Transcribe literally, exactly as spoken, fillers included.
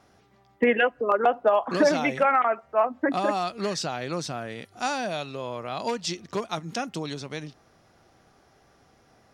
Sì, lo so, lo so, lo sai. Vi conosco. Ah, lo sai, lo sai. Ah, allora, oggi, intanto voglio sapere il